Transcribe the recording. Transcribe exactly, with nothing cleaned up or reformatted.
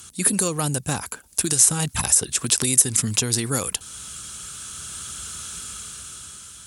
You can go around the back, through the side passage which leads in from Jersey Road.